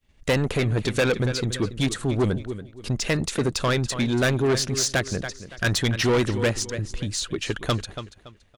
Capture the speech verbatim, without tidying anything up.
Then came her development into a beautiful woman, content for the time to be languorously stagnant and to enjoy the rest and peace which had come to her.